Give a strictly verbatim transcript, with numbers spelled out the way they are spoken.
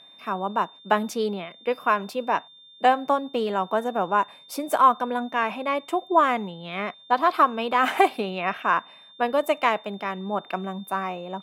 ค่ะว่าแบบบางทีเนี่ยด้วยความที่แบบเริ่มต้นปีเราก็จะแบบว่าฉันจะออกกำลังกายให้ได้ทุกวันอย่างเงี้ยแล้วถ้าทำไม่ได้ อย่างเงี้ยค่ะมันก็จะกลายเป็นการหมดกำลังใจแล้ว